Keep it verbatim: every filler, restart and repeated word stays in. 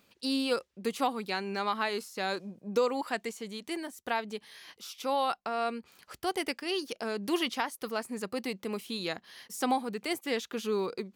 І до чого я намагаюся дорухатися, дійти насправді, що е, хто ти такий, е, дуже часто, власне, запитують Тимофія. З самого дитинства, я ж кажу,